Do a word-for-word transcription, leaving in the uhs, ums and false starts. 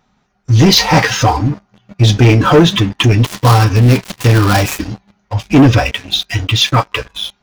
This hackathon is being hosted to inspire the next generation of innovators and disruptors.